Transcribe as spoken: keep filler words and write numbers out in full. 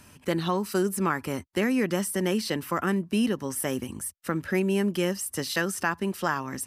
then Whole Foods Market. They're your destination for unbeatable savings. From premium gifts to show-stopping flowers,